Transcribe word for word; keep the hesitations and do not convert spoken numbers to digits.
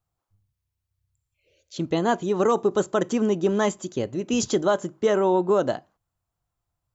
Чемпионат Европы по спортивной гимнастике две тысячи двадцать первого года.